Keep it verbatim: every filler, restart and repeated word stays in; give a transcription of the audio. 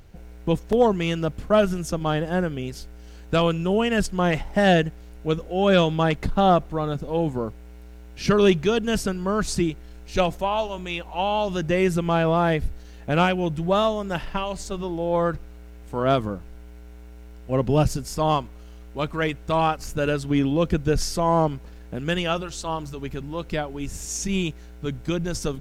before me in the presence of mine enemies. Thou anointest my head with oil, my cup runneth over. Surely goodness and mercy shall follow me all the days of my life, and I will dwell in the house of the Lord forever. What a blessed psalm. What great thoughts that as we look at this psalm and many other psalms that we could look at, we see the goodness of